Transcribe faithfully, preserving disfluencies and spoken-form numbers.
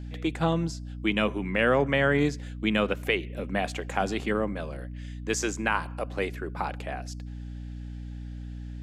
becomes. We know who Meryl marries. We know the fate of Master Kazuhiro Miller. This is not a playthrough podcast.